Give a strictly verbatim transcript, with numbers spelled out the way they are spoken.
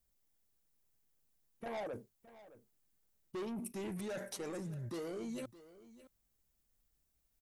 Cara, quem teve aquela ideia